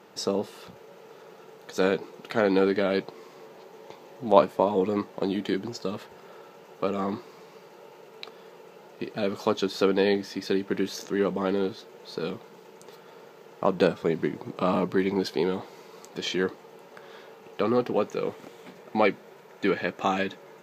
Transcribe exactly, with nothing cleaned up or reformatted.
myself, because I kind of know the guy. Well, I followed him on YouTube and stuff, but um, he, I have a clutch of seven eggs. He said he produced three albinos, so I'll definitely be uh, breeding this female this year. Don't know what to what though. I might do a hip hide.